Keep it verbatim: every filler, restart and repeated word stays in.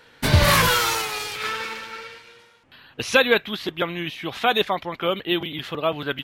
Salut à tous et bienvenue sur fan f un point com. Et oui, il faudra vous habituer